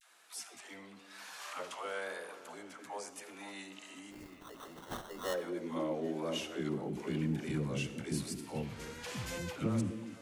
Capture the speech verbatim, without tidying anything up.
sa tim. Dakle, budite pozitivni i ljudima u vašoj okolini prije vaše prisustvo.